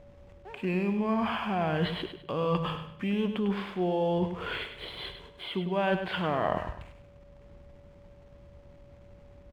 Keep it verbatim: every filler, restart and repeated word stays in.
Jemma has a beautiful sweater.